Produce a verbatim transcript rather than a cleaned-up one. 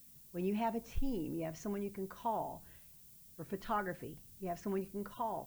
When you have a team, you have someone you can call for photography, you have someone you can call